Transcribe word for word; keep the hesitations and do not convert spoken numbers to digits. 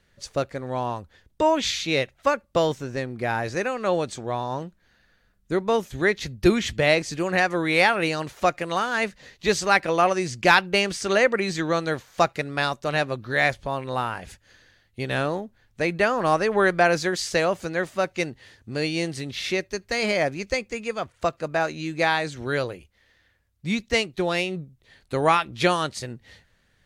It's fucking wrong. Bullshit. Fuck both of them guys. They don't know what's wrong. They're both rich douchebags who don't have a reality on fucking life, just like a lot of these goddamn celebrities who run their fucking mouth don't have a grasp on life. You know? They don't. All they worry about is their self and their fucking millions and shit that they have. You think they give a fuck about you guys? Really? You think Dwayne The Rock Johnson